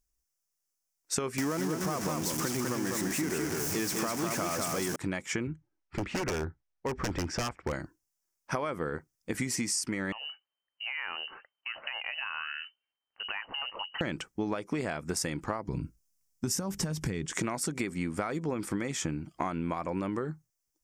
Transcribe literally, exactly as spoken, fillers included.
So if you run into problems printing from your computer, it is probably caused by your connection, computer, or printing software. However, if you see smearing, print will likely have the same problem. The self-test page can also give you valuable information on model number,